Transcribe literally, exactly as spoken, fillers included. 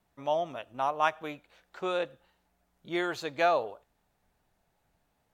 moment, not like we could years ago.